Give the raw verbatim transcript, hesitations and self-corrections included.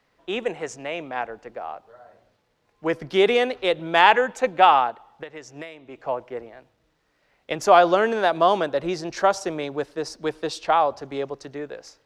Even his name mattered to God. With Gideon, it mattered to God that his name be called Gideon. And so I learned in that moment that he's entrusting me with this, with this child to be able to do this.